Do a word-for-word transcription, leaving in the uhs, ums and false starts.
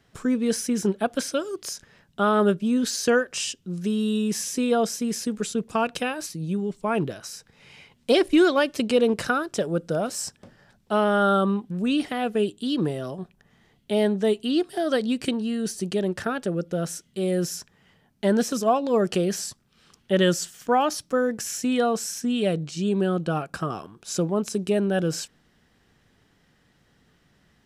previous season episodes. Um, if you search the C L C Super Sleuth Podcast, you will find us. If you would like to get in contact with us, um, we have an email, and the email that you can use to get in contact with us is, and this is all lowercase, it is frostburgclc at gmail dot com. So once again, that is